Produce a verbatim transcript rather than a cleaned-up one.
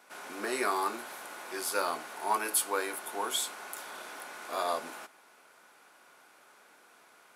Mayon is um, on its way, of course. Um,